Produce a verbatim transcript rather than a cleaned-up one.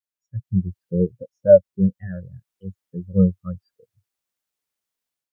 The secondary school that serves the area is the Royal High School.